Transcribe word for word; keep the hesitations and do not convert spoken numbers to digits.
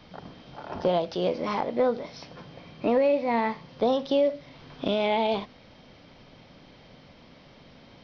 good ideas on how to build this. Anyways, uh, thank you, and I